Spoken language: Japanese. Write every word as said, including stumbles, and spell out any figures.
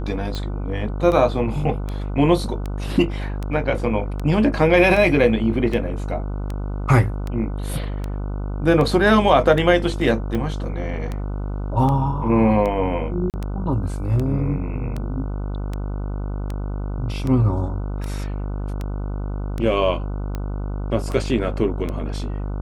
てないですけどね。ただ、その、ものすごく、なんかその、日本じゃ考えられないぐらいのインフレじゃないですか。はい。うん。でも、それはもう当たり前としてやってましたね。ああ、うん。そうなんですね。うん。面白いな。いやー、懐かしいな、トルコの話。